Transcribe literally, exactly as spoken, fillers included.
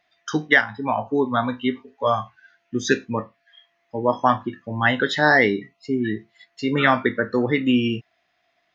ทุกอย่างที่หมอพูดมาเมื่อกี้ผมก็รู้สึกหมดเพราะว่าความผิดของไม้ก็ใช่ที่ที่ไม่ยอมปิดประตูให้ดี